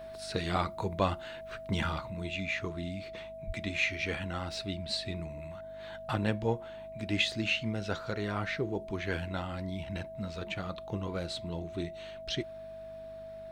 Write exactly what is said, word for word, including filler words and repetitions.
Jákoba v knihách Mojžíšových, když žehná svým synům, a nebo když slyšíme Zachariášovo požehnání hned na začátku Nové smlouvy při